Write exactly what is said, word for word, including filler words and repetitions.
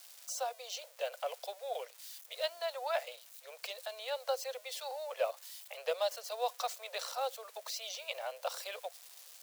صعب جدا القبول بأن الوعي يمكن أن يندثر بسهولة عندما تتوقف مضخات الأكسجين عن ضخ الأكسجين.